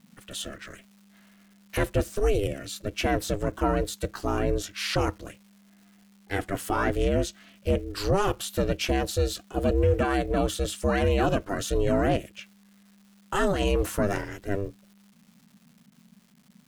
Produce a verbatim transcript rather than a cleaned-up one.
after surgery. After three years, the chance of recurrence declines sharply. After five years, it drops to the chances of a new diagnosis for any other person your age. I'll aim for that, and